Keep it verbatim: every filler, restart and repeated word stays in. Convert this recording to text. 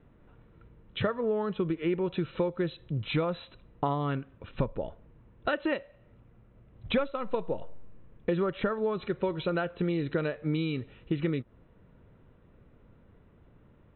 Trevor Lawrence will be able to focus just on football. That's it. Just on football is what Trevor Lawrence can focus on. That to me is going to mean he's going to be